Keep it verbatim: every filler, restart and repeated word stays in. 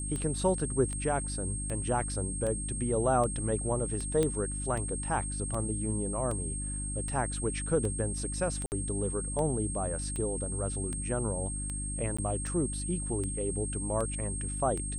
He consulted with Jackson, and Jackson begged to be allowed to make one of his favorite flank attacks upon the Union Army, attacks which could have been successfully delivered only by a skilled and resolute general, and by troops equally able to march and to fight.